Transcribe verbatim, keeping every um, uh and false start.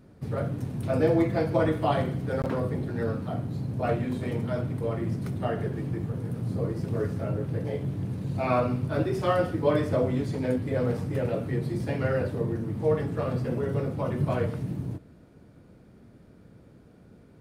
right? And then we can quantify the number of interneuron types by using antibodies to target these different neurons. So it's a very standard technique. Um, and these are antibodies that we use in M T, M S T, and L P S C, same areas where we're recording from, and we're going to quantify